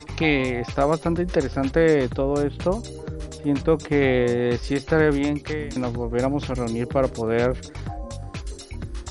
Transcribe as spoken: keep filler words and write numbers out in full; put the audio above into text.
que está bastante interesante todo esto. Siento que sí estaría bien que nos volviéramos a reunir para poder